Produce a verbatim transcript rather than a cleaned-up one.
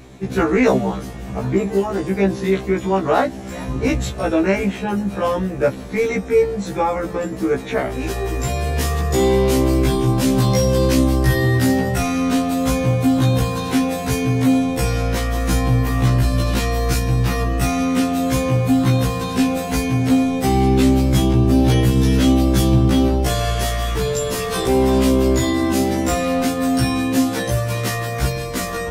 It's a real one, a big one, as you can see, a cute one, right? It's a donation from the Philippines government to the church.